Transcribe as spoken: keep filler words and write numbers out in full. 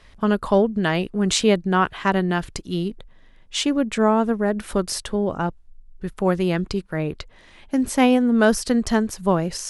On a cold night, when she had not had enough to eat, she would draw the red footstool up before the empty grate and say in the most intense voice,